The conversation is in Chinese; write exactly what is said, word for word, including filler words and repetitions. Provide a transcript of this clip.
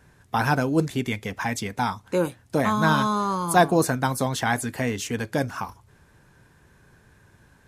把他的问题点给排解到。对对、哦、那在过程当中小孩子可以学得更好。